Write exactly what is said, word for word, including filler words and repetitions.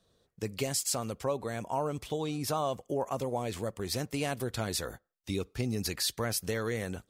The guests on the program are employees of or otherwise represent the advertiser. The opinions expressed therein